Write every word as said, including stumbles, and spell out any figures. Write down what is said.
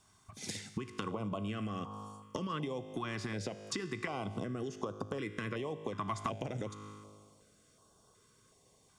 Victor Wembanyama omaan joukkueeseensa. Siltikään emme usko, että pelit näitä joukkueita vastaan paradoksi